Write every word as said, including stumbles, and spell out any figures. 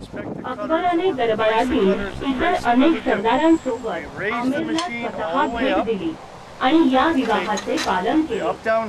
अकबराने दरबारातील इतर अनेक सरदारांसोबत आमेरला स्वतः भेट दिली आणि या विवाहाचे पालन केले.